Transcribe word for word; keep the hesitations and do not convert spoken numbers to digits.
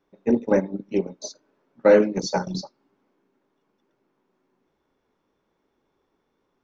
hill climbing events, driving a Samsung.